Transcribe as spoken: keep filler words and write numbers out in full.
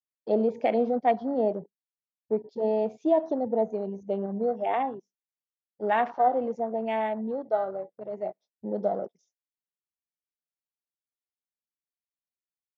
Eles querem juntar dinheiro, porque se aqui no Brasil eles ganham mil reais, lá fora eles vão ganhar mil dólar, por exemplo, mil dólares.